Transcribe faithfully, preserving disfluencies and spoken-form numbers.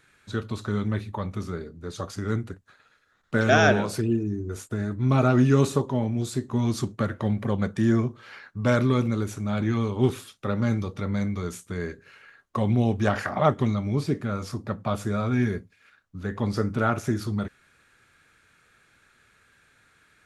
conciertos que dio en México antes de, de su accidente. Pero Claro. sí, este, maravilloso como músico, súper comprometido. Verlo en el escenario, uff, tremendo, tremendo. Este, cómo viajaba con la música, su capacidad de, de concentrarse y sumergirse